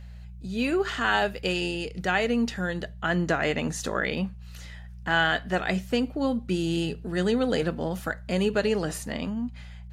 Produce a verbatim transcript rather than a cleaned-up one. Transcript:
You have a dieting turned undieting story uh, that I think will be really relatable for anybody listening.